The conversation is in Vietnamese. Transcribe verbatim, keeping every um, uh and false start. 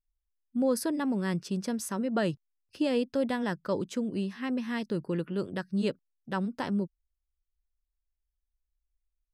Mùa xuân năm một nghìn chín trăm sáu mươi bảy, khi ấy tôi đang là cậu trung úy hai mươi hai tuổi của lực lượng đặc nhiệm, đóng tại mục